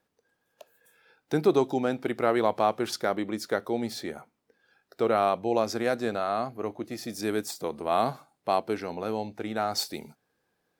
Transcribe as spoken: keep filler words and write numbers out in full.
Tento dokument pripravila Pápežská biblická komisia, ktorá bola zriadená v roku tisícdeväťsto dva pápežom Levom trinásty.